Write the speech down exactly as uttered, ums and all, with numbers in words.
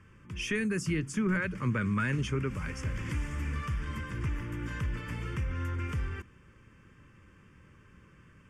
Schön, dass ihr zuhört und bei meiner Show dabei seid.